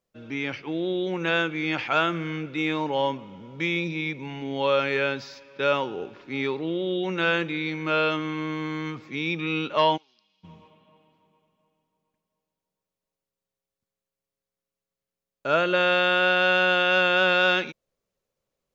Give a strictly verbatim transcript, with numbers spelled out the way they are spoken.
يسبحون بحمد ربهم ويستغفرون لمن في الأرض ألا